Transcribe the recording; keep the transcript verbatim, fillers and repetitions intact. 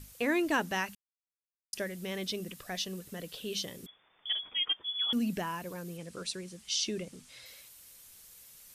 Aaron got back and started managing the depression with medication. Really bad around the anniversaries of the shooting.